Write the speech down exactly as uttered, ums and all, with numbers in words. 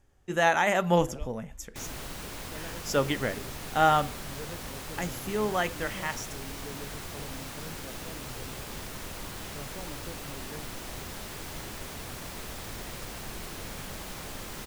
that, I have multiple answers. So get ready. Um, I feel like there has to be.